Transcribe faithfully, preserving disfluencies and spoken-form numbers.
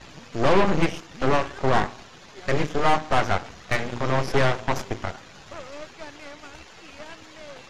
lower his blood clot, Peninsula Plaza, and Konosia Hospital.